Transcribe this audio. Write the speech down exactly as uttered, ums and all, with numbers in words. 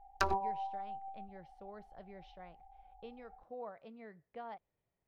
your strength and your source of your strength, in your core, in your gut.